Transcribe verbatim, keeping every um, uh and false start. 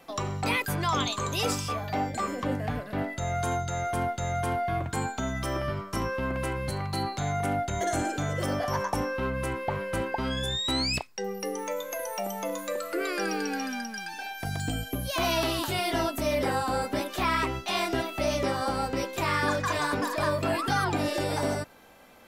Oh, that's not in this show.